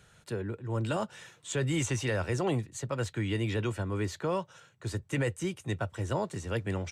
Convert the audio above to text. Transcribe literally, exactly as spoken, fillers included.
Loin de là. Cela dit, Cécile a raison, c'est pas parce que Yannick Jadot fait un mauvais score que cette thématique n'est pas présente, et c'est vrai que Mélenchon